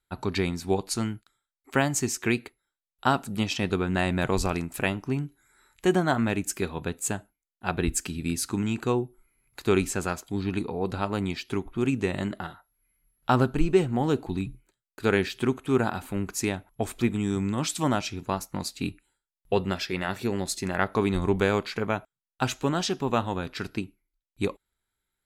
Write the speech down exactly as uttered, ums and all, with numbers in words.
ako James Watson, Francis Crick a v dnešnej dobe najmä Rosalind Franklin, teda na amerického vedca a britských výskumníkov, ktorí sa zaslúžili o odhalenie štruktúry dé en á. Ale príbeh molekuly, ktorej štruktúra a funkcia ovplyvňujú množstvo našich vlastností, od našej náchylnosti na rakovinu hrubého čreva až po naše povahové črty, je